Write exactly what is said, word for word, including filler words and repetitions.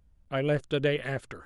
I left the day after.